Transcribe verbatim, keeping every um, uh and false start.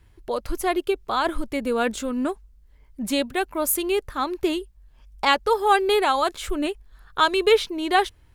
পথচারীকে পার হতে দেওয়ার জন্য জেব্রা ক্রসিংয়ে থামতেই এত হর্নের আওয়াজ শুনে আমি বেশ নিরাশ।